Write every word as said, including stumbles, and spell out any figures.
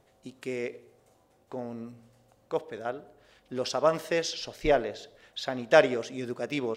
y que con Cospedal los avances sociales, sanitarios y educativos